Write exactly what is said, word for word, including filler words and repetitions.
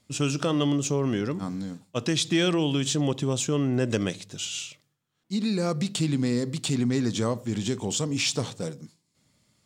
Sözlük anlamını sormuyorum. Anlıyorum. Ateş Diyaroğlu için motivasyon ne demektir? İlla bir kelimeye bir kelimeyle cevap verecek olsam iştah derdim.